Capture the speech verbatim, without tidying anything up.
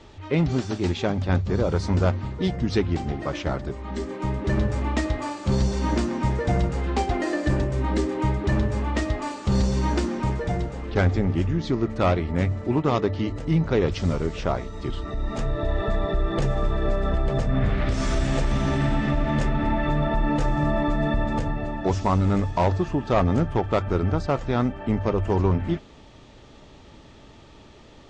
en hızlı gelişen kentleri arasında ilk yüze girmeyi başardı. Kentin yedi yüz yıllık tarihine Uludağ'daki İnkaya Çınarı şahittir. Osmanlı'nın altı sultanını topraklarında saklayan imparatorluğun ilk